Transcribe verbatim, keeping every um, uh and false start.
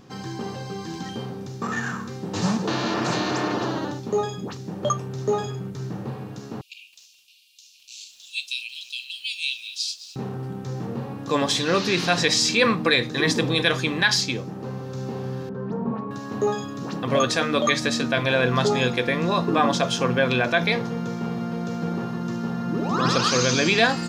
Como si no lo utilizases siempre en este puñetero gimnasio. Aprovechando que este es el Tangela del más nivel que tengo, vamos a absorberle el ataque. Vamos a absorberle vida.